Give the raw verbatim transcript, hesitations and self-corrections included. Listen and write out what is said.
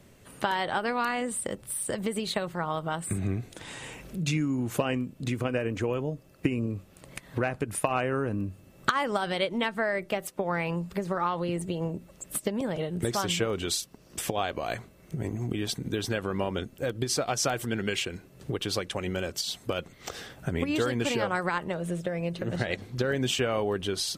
But otherwise, it's a busy show for all of us. Mm-hmm. Do you find do you find that enjoyable, being rapid fire? And I love it. It never gets boring because we're always being stimulated. It's Makes fun. The show just fly by. I mean, we just there's never a moment aside from intermission, which is like twenty minutes. But I mean, we're during the show, we're usually putting on our rat noses during intermission. Right during the show, we're just